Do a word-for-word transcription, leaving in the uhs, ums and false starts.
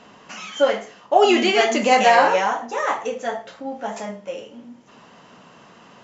So it's oh you did it together? Scarier. Yeah, it's a two person thing.